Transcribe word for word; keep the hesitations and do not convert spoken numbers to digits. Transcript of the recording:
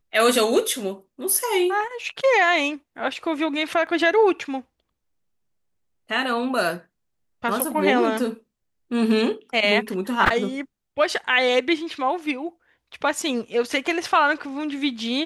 É hoje é o último? Não sei. Acho que é, hein? Eu acho que eu ouvi alguém falar que hoje era o último. Caramba. Passou Nossa, voou correndo, né? muito. Uhum. É. Muito, muito rápido. Aí, poxa, a Abby a gente mal viu. Tipo assim, eu sei que eles falaram que vão dividir